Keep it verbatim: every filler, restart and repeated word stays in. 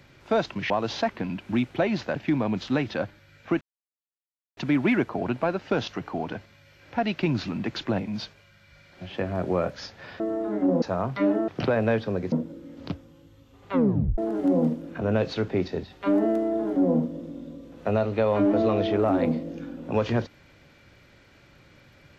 first machine, while a second replays that a few moments later for it to be re-recorded by the first recorder. Paddy Kingsland explains. I'll show you how it works. Guitar, play a note on the guitar, and the notes are repeated. And that'll go on for as long as you like. And what you have to